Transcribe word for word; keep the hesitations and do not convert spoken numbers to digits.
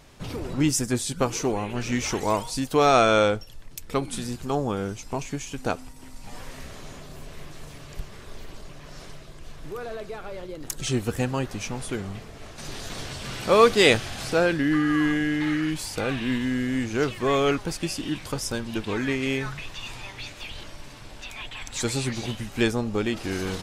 Oui, c'était super chaud, hein. Moi j'ai eu chaud. Alors, si toi, euh, Clank, tu dis que non, euh, je pense que je te tape. Voilà la gare aérienne. J'ai vraiment été chanceux, hein. Ok, salut, salut, je vole parce que c'est ultra simple de voler. De toute façon, c'est beaucoup plus plaisant de voler que